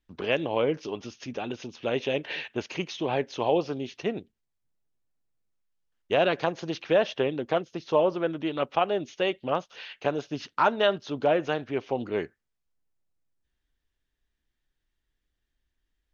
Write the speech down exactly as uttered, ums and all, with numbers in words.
Brennholz und es zieht alles ins Fleisch ein. Das kriegst du halt zu Hause nicht hin. Ja, da kannst du dich querstellen. Du kannst dich zu Hause, wenn du dir in der Pfanne ein Steak machst, kann es nicht annähernd so geil sein wie vom Grill.